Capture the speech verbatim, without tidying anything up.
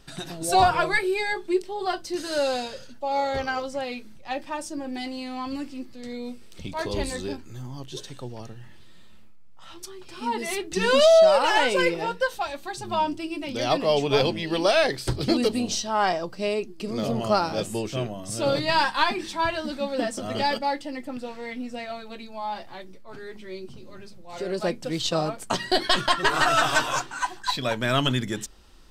So uh, we're here. We pulled up to the bar, and I was like, I passed him a menu. I'm looking through. He Bartender closes it. No, I'll just take a water. Oh my god, hey, dude! I was like, what the fuck? First of all, I'm thinking that the you're alcohol would help you relax. He was being shy. Okay, give him no, some class. That's bullshit. Come on, so yeah, I try to look over that. So the guy bartender comes over and he's like, "Oh, what do you want?" I order a drink. He orders water. She orders like, like three shots. She like, man, I'm gonna need to get.